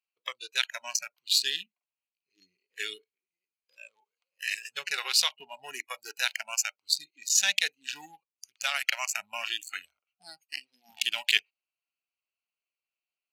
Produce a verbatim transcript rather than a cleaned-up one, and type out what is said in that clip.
la pomme de terre commence à pousser. Et, et, et, donc, elles ressortent au moment où les pommes de terre commencent à pousser. Et cinq à dix jours plus tard, elles commencent à manger le feuillage. Okay. Et donc,